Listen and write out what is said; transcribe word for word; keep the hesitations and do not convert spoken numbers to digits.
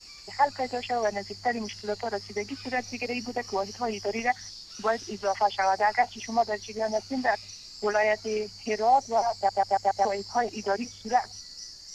الحلقة ونزيد تالي مشكلات رسیدگی صورت بگیری بوده که واحدهای اداری را باید اضافه شود. اگرچه شما در جریان هستین در ولایت هرات و واحدهای اداری صورت